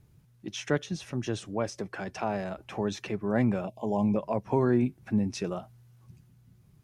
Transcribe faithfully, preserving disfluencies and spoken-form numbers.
It stretches from just west of Kaitaia towards Cape Reinga along the Aopori Peninsula.